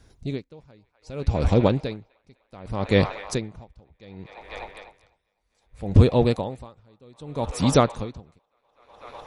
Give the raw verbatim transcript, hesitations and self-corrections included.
呢個亦都係使到台海穩定極大化嘅正確途徑。蓬佩奧嘅講法係對中國指責佢同